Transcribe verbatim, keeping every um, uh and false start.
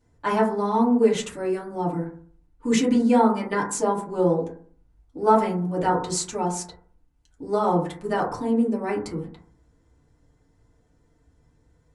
I have long wished for a young lover, who should be young and not self-willed, loving without distrust, loved without claiming the right to it.